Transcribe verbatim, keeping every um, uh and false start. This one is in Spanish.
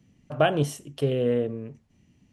Bunny, que